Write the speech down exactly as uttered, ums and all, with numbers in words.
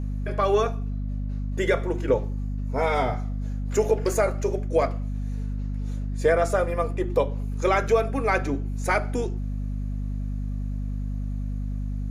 Power tiga puluh kilo. Ha, cukup besar, cukup kuat. Saya rasa memang tip top. Kelajuan pun laju. Satu